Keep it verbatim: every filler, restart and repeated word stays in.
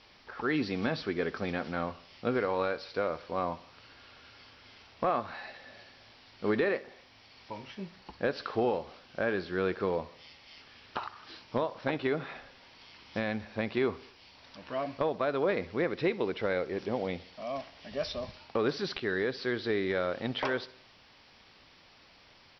crazy mess we got to clean up now. Look at all that stuff. Wow. Wow. We did it. Function? That's cool. That is really cool. Well, thank you. And thank you. No problem. Oh, by the way, we have a table to try out yet, don't we? Oh, I guess so. Oh, this is curious. There's a uh, interest